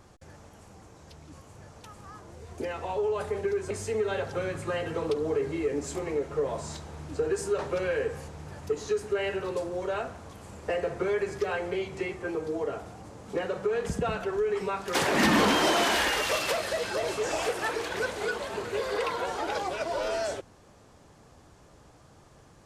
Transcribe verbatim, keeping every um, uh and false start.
Now, all I can do is simulate a bird's landed on the water here and swimming across. So this is a bird. It's just landed on the water, and the bird is going knee deep in the water. Now the bird's starting to really muck around.